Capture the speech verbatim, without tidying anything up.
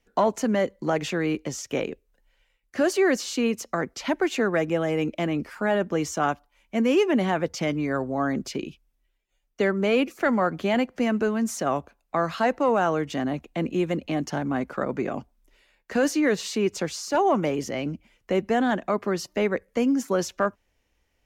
ultimate luxury escape. Cozy Earth sheets are temperature regulating and incredibly soft, and they even have a ten-year warranty. They're made from organic bamboo and silk, are hypoallergenic, and even antimicrobial. Cozy Earth sheets are so amazing, they've been on Oprah's favorite things list for